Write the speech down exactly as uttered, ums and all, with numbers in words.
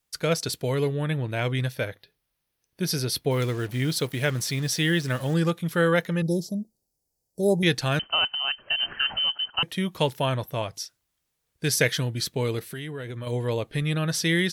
Discussed, a spoiler warning will now be in effect. This is a spoiler review, so if you haven't seen a series and are only looking for a recommendation, there will be a time two called Final Thoughts. This section will be spoiler-free, where I give my overall opinion on a series,